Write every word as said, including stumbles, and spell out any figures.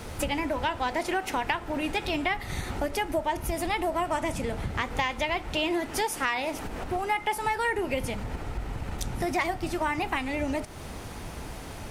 সেখানে ঢোকার কথা ছিল ছটা কুড়িতে, ট্রেনটা হচ্ছে ভোপাল স্টেশনে ঢোকার কথা ছিল, আর তার জায়গায় ট্রেন হচ্ছে সাড়ে পৌনে আটটার সময় করে ঢুকেছে। তো যাই হোক, কিছু কারণে ফাইনালি রুমে